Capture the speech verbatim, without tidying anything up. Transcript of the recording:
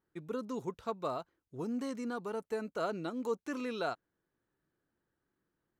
ಇಬ್ರದ್ದೂ ಹುಟ್ಹಬ್ಬ ಒಂದೇ ದಿನ ಬರತ್ತೆ ಅಂತ ನಂಗೊತ್ತಿರ್ಲಿಲ್ಲ!